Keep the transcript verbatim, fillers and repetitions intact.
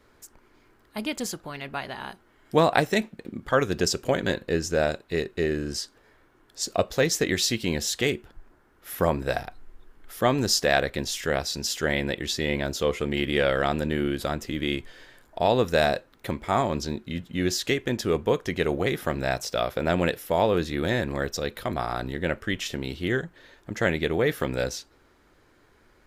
I get disappointed by that. Well, I think part of the disappointment is that it is a place that you're seeking escape from that, from the static and stress and strain that you're seeing on social media or on the news, on T V. All of that compounds, and you, you escape into a book to get away from that stuff. And then when it follows you in, where it's like, come on, you're going to preach to me here? I'm trying to get away from this.